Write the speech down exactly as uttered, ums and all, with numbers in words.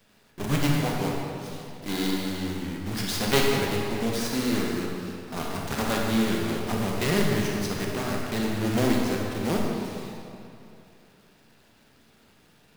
au bout des trois mois. Et donc je savais qu'elle avait commencé à, à travailler avant-guerre, mais je ne savais pas à quel moment exactement.